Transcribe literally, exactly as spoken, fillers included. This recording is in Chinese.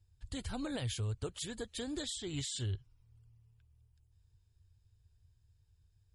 对他们来说都值得真的试一试。